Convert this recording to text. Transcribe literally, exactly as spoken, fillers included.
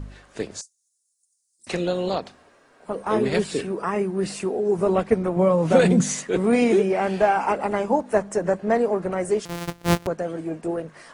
things. You can learn a lot. Well, I wish you, I wish you all the luck in the world. Thanks. Um, really, and uh, and I hope that uh, that many organizations, whatever you're doing,